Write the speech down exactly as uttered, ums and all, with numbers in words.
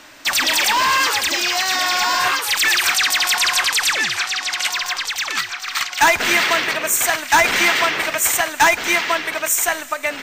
I keep on picking up myself. I keep on picking up myself. I keep on picking up myself again.